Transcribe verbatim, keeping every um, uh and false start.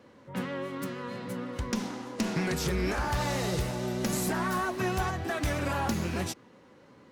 Начинай забывать номера.